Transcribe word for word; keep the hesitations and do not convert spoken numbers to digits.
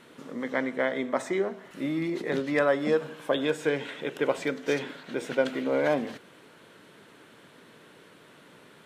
mecánica invasiva, y el día de ayer fallece este paciente de setenta y nueve años.